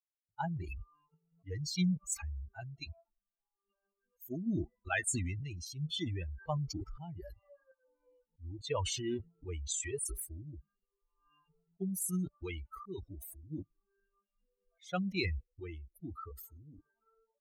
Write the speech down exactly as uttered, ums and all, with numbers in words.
安宁，人心才能安定。服务来自于内心志愿帮助他人，如教师为学子服务，公司为客户服务，商店为顾客服务，